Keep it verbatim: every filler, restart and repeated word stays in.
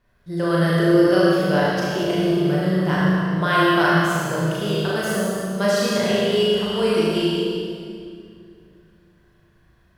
ꯂꯣꯟ ꯑꯗꯨ ꯂꯧꯈꯤꯕ ꯆꯍꯤ ꯑꯅꯤꯒꯤ ꯃꯅꯨꯡꯗ ꯃꯥꯏ ꯄꯥꯛꯅ ꯁꯤꯡꯗꯣꯛꯈꯤ ꯑꯃꯁꯨꯡ ꯃꯁꯤꯅ ꯑꯩꯒꯤ ꯊꯝꯃꯣꯏꯗꯒꯤ